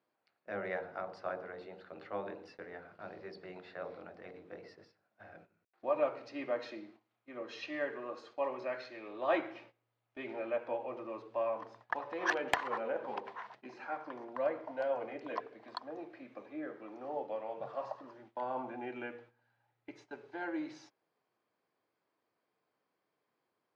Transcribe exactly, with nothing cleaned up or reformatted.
area outside the regime's control in Syria, and it is being shelled on a daily basis. Um, what Al-Khatib actually, you know, shared with us what it was actually like being in Aleppo under those bombs. What they went through in Aleppo is happening right now in Idlib, because many people here will know about all the hospitals being bombed in Idlib. It's the very